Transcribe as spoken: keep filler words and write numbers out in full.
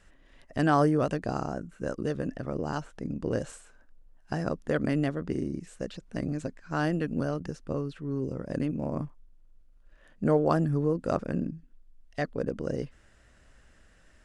and all you other gods that live in everlasting bliss. I hope there may never be such a thing as a kind and well-disposed ruler any more, nor one who will govern equitably.